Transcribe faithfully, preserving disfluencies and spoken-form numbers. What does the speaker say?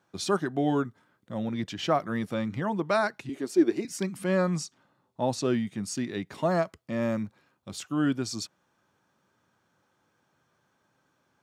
the circuit board. Don't want to get you shot or anything. Here on the back, you can see the heatsink fins. Also, you can see a clamp and a screw. This is